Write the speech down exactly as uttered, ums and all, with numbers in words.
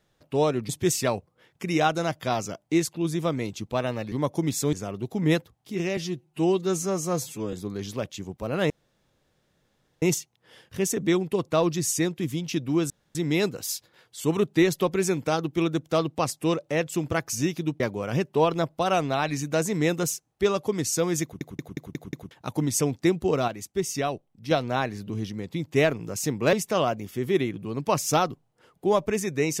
de especial, criada na casa exclusivamente para analisar uma comissão analisar o documento que rege todas as ações do Legislativo Paranaense, recebeu um total de cento e vinte e duas emendas sobre o texto apresentado pelo deputado pastor Edson Praxic, do que agora retorna para análise das emendas pela Comissão Executiva. A Comissão Temporária Especial de Análise do Regimento Interno da Assembleia, instalada em fevereiro do ano passado, com a presidência